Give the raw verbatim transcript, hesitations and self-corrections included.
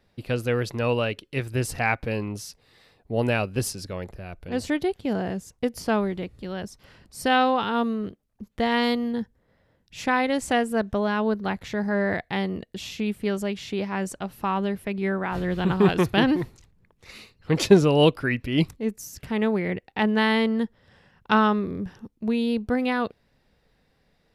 because there was no like, if this happens, well, now this is going to happen. It's ridiculous. It's so ridiculous. So um, then Shaeeda says that Bilal would lecture her and she feels like she has a father figure rather than a husband. Which is a little creepy. It's kind of weird. And then um, we bring out